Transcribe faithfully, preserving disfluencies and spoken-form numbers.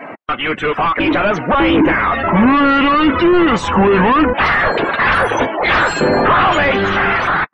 You two fuck each other's brains out. Great idea, Squidward. Holy crap!